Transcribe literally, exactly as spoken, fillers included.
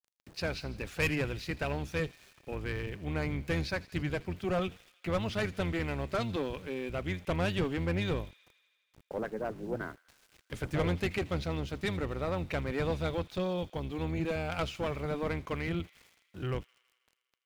ante feria del siete al once o de una intensa actividad cultural que vamos a ir también anotando. Eh, David Tamayo, bienvenido. Hola, ¿qué tal? Muy buena. Efectivamente hay que ir pensando en septiembre, ¿verdad? Aunque a mediados de agosto, cuando uno mira a su alrededor en Conil, lo